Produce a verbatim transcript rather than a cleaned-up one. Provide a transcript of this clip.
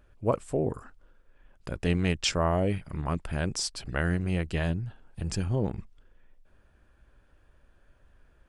What for? That they may try a month hence to marry me again, and to whom?